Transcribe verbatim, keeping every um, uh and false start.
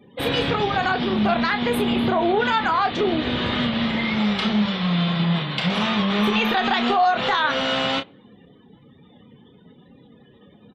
Sinistro uno, no giù, tornante sinistro uno, no giù. Sinistra tre corta.